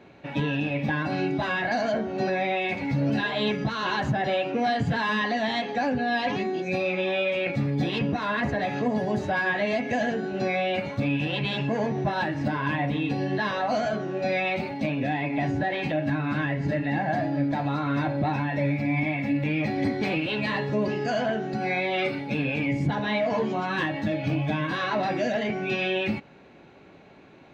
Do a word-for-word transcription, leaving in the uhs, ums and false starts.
Tampar naipasare ku sale kengiri ipasare ku sale kengiri ku pasari lawe tinggal kasari dona senang kamapalen di tinggal ku kengiri samai umat gawa gelini